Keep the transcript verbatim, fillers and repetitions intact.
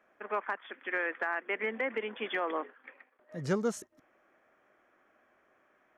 катышып жүрөбүз. Берлинде биринчи жолу. Жылдыз